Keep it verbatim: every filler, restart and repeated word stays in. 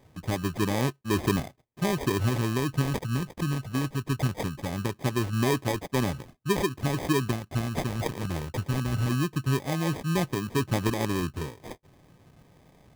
The coverage at all? Listen up. CarShield has a low-cost, next-to-next vehicle protection plan that covers more parts than ever. Visit carshield dot com slash audio to find out how you can pay almost nothing for covered auto repairs.